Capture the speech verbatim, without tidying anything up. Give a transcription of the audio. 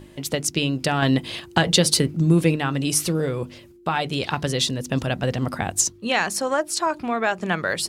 that's being done uh, just to moving nominees through by the opposition that's been put up by the Democrats. Yeah, so let's talk more about the numbers.